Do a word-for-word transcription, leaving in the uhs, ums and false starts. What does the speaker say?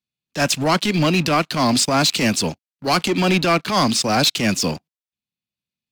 That's rocketmoney.com slash cancel. rocketmoney.com slash cancel.